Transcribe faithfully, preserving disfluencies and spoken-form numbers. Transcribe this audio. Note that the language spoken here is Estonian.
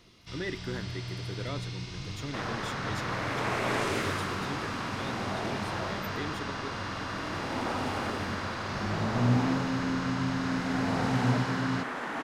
Ameerika Ühendriikide Föderaalse Kommunikatsiooni Komisjoni esimene teenuse pakkuja.